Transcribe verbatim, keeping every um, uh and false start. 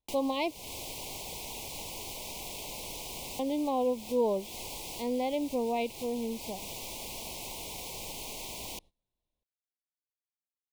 So my turned him out of doors and let him provide for himself.